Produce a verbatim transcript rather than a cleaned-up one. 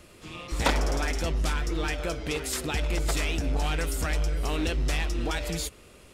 Act like a bop, like a bitch, like a J. Waterfront on the back, watch me.